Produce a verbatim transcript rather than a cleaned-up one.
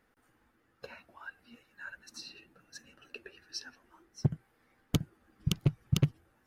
Kang won via unanimous decision but was unable to compete for several months.